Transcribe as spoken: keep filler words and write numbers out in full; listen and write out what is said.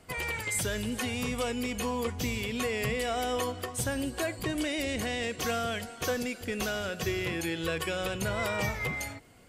संजीवनी बूटी ले आओ, संकट में है प्राण, तनिक ना देर लगाना।